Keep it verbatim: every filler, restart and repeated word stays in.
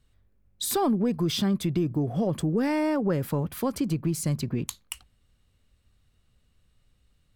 Sun wey go shine today go hot well well for forty degrees centigrade.